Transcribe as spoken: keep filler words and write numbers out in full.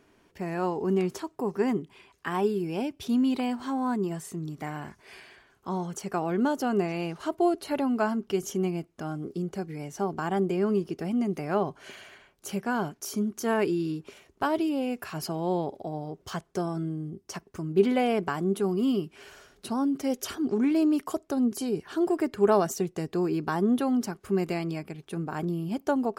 오늘 첫 곡은 아이유의 비밀의 화원이었습니다. 어, 제가 얼마 전에 화보 촬영과 함께 진행했던 인터뷰에서 말한 내용이기도 했는데요. 제가 진짜 이 파리에 가서 어, 봤던 작품 밀레의 만종이 저한테 참 울림이 컸던지 한국에 돌아왔을 때도 이 만종 작품에 대한 이야기를 좀 많이 했던 것